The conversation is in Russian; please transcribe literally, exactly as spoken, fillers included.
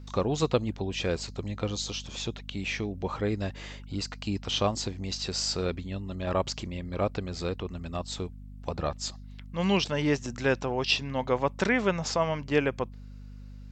Каруза там не получается, то мне кажется, что все-таки еще у Бахрейна есть какие-то шансы вместе с Объединенными Арабскими Эмиратами за эту номинацию подраться. Ну, нужно ездить для этого очень много в отрывы на самом деле.